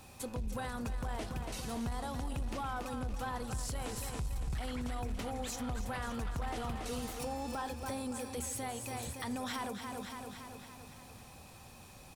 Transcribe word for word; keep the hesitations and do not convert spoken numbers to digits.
Around the way, no matter who you are, ain't nobody safe. Ain't no rules from around the way. Don't be fooled by the things that they say. I know how to.